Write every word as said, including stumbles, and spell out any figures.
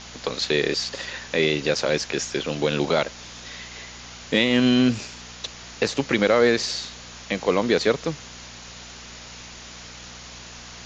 Entonces eh, ya sabes que este es un buen lugar. Eh, es tu primera vez en Colombia, ¿cierto?